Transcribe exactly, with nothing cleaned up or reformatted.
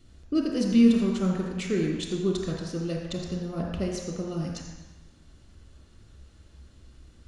Look at this beautiful trunk of a tree which the woodcutters have left just in the right place for the light.